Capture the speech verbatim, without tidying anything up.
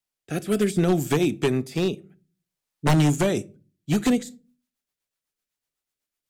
That's why there's no vape in Team. When you vape, you can... Ex-